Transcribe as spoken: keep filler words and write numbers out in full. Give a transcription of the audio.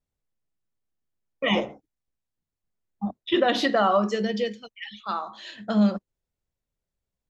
对，是的，是的，我觉得这特别好。嗯，